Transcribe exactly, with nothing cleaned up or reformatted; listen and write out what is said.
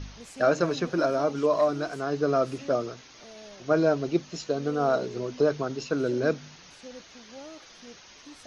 يعني مثلا بشوف الالعاب اللي هو اه لا انا عايز العب دي فعلا، ولا ما جبتش لان انا زي ما قلت لك ما عنديش الا اللاب